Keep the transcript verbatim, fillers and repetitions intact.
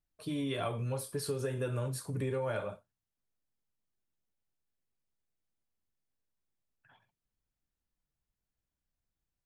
que algumas pessoas ainda não descobriram ela.